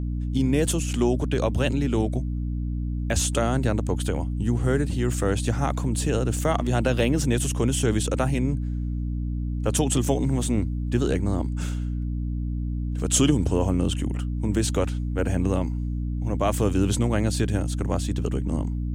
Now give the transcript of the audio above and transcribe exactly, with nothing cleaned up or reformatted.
I Nettos logo, det oprindelige logo, er større end de andre bogstaver. You heard it here first. Jeg har kommenteret det før. Vi har endda ringet til Nettos kundeservice, og derhenne, der tog telefonen, hun var sådan, det ved jeg ikke noget om. Det var tydeligt, hun prøvede at holde noget skjult. Hun vidste godt, hvad det handlede om. Hun har bare fået at vide, hvis nogen ringer og siger det her, skal du bare sige, det ved du ikke noget om.